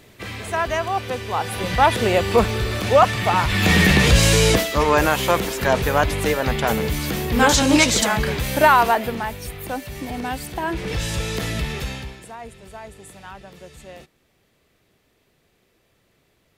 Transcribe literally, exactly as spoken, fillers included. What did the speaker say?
Sada evo opet plastim, baš lijepo. Opa! Ovo je naš operska pjevačica Ivana Čanović. Naša Nikšićanka. Prava domaćica, nema šta. Zaista, zaista se nadam da će